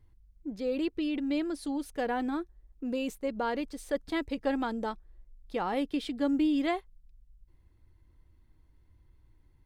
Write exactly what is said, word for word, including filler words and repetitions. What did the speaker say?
जेह्ड़ी पीड़ में मसूस करा नां, में इसदे बारे च सच्चैं फिकरमंद आं। क्या एह् किश गंभीर ऐ?